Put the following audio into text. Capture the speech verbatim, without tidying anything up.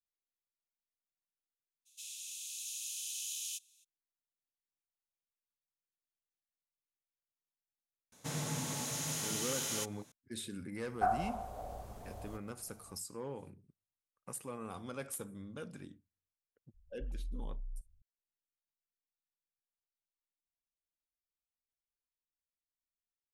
خلي بالك لو ما جبتش الإجابة دي اعتبر نفسك خسران. أصلا أنا عمال أكسب من بدري، عدش نقط.